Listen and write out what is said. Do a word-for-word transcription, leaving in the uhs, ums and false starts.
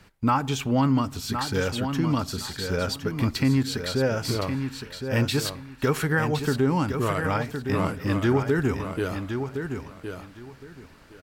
Not just one month of success or two months of success, but continued success, and just go figure out what they're doing, right? And do what they're doing, and do what they're doing.